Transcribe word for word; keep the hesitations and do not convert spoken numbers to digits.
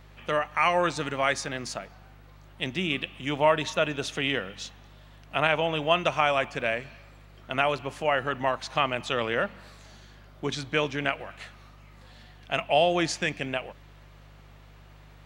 There are hours of advice and insight. Indeed, you've already studied this for years. And I have only one to highlight today, and that was before I heard Mark's comments earlier, which is build your network. And always think in network.